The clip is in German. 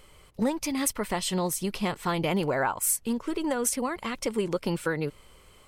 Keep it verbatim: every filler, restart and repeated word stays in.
LinkedIn has professionals you can't find anywhere else, including those who aren't actively looking for a new...